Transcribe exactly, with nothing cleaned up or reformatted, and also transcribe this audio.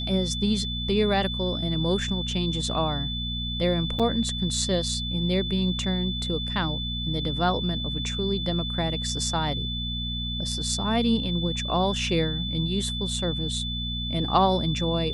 As these theoretical and emotional changes are, their importance consists in their being turned to account in the development of a truly democratic society, a society in which all share in useful service and all enjoy